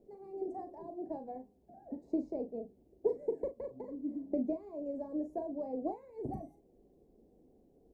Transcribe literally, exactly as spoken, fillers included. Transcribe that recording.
The Hang and Tuck album cover. She's shaking. The gang is on the subway. Where is that